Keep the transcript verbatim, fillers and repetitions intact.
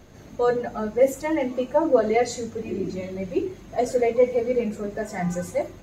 और western MP का Gwalior Shivpuri reason में भी आइसोलेटेड हेवी रेनफॉल का चांसेस है।